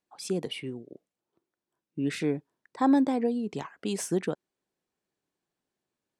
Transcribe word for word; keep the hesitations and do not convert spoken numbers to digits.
谢的虚无。于是他们带着一点必死者